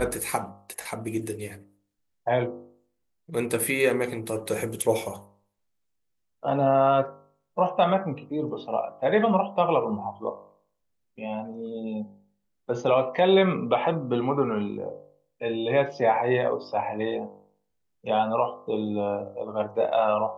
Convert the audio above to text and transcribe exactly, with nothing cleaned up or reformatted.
فتتحب تتحب جدا يعني. حلو. وانت في اماكن طب تحب تروحها؟ انا رحت اماكن كتير بصراحه، تقريبا رحت اغلب المحافظات يعني. بس لو اتكلم بحب المدن ال- اللي هي السياحيه او الساحليه. يعني رحت ال- الغردقه، رحت